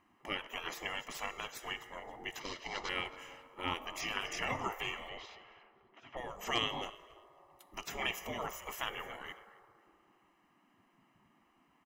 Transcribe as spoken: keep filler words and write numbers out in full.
But in this new episode next week, where we'll be talking about uh, the G I. Joe reveal from the twenty-fourth of February.